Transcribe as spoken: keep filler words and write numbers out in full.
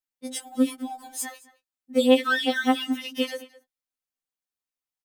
ദയവായി ആരും വിളിക്കരുത്.